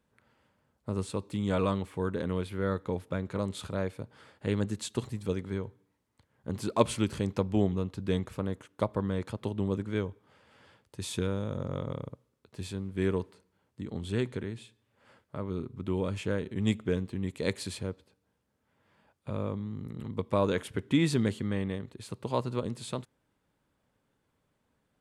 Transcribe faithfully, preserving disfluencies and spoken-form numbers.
Nou, dat is al tien jaar lang voor de N O S werken of bij een krant schrijven. Hé, hey, maar dit is toch niet wat ik wil. En het is absoluut geen taboe om dan te denken van ik kap ermee, ik ga toch doen wat ik wil. Het is, uh, het is een wereld die onzeker is. Maar ik bedoel, als jij uniek bent, unieke access hebt, um, een bepaalde expertise met je meeneemt, is dat toch altijd wel interessant.